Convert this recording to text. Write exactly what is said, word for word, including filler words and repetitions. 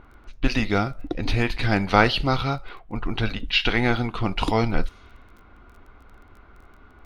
billiger, enthält keinen Weichmacher und unterliegt strengeren Kontrollen als